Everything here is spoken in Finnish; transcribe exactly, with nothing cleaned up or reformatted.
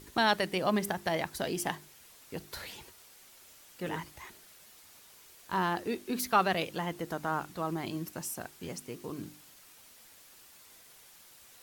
Me ajateltiin omistaa tämä jakso isäjuttuihin. Kyllä. Ää, y- yksi kaveri lähetti tota, tuolla meidän Instassa viestiä, kun